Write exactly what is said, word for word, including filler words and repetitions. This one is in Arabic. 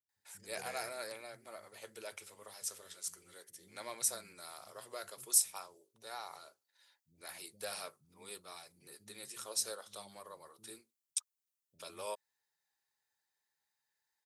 يعني انا انا يعني انا بحب الاكل فبروح اسافر عشان اسكندريه كتير، انما مثلا اروح بقى كفسحه وبتاع ناحيه دهب نويبع الدنيا دي خلاص، هي رحتها مره مرتين. فاللي هو